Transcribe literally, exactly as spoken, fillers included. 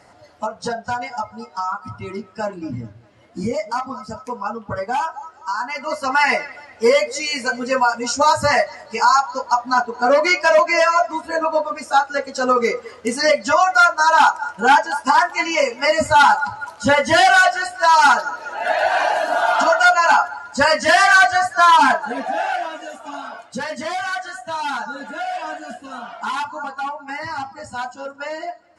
और जनता ने अपनी आंख टेढ़ी कर ली है। ये अब हम सबको मालूम पड़ेगा। आने दो समय। एक चीज मुझे विश्वास है कि आप तो अपना तो करोगे करोगे और दूसरे लोगों को भी साथ लेके चलोगे। इसलिए एक जोरदार नारा राजस्थान के लिए मेरे साथ, जय जय राजस्थान। जोरदार नारा, जय जय राजस्थान, जय जय राजस्थान। आपको बताऊं, मैं आपके साथ में